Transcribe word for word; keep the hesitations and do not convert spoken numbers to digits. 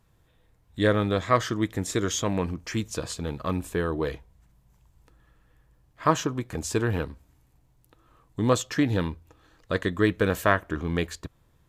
Yet under how should we consider someone who treats us in an unfair way? How should we consider him? We must treat him like a great benefactor who makes